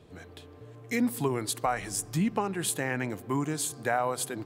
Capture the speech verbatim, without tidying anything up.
Influenced by his deep understanding of Buddhist, Taoist, and